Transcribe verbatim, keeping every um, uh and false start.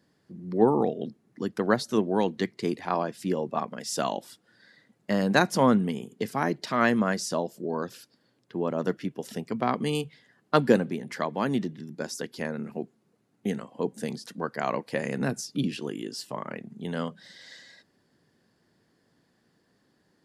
world, like the rest of the world, dictate how I feel about myself. And that's on me. If I tie my self-worth to what other people think about me, I'm going to be in trouble. I need to do the best I can and hope, you know, hope things work out okay. And that's usually is fine, you know.